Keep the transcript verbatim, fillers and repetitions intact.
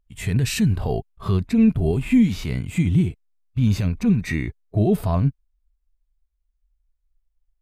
权的渗透和争夺愈显愈烈，并向政治、国防